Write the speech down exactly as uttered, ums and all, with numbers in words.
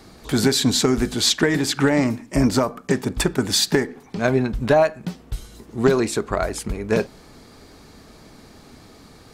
Positioned so that the straightest grain ends up at the tip of the stick. I mean, that really surprised me, that